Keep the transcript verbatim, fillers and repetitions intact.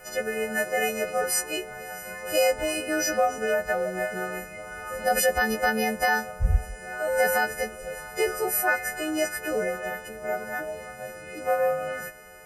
Gdzie były na terenie Polski, kiedy już bomby latały nad nami. Dobrze pani pamięta te fakty, tylko fakty niektóre takie, prawda? Bo